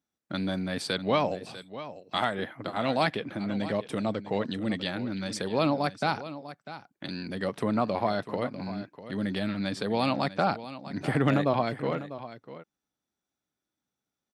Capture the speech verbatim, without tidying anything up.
And then they said, well, they said, well, I, I don't like it. And then they go up to another court and you win again. And they say, well, I don't like that. And they go up to another higher court and you win again. And they say, well, I don't like that. And go to another higher court.